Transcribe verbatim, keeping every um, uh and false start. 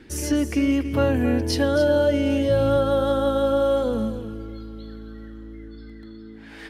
इसकी परछाइयाँ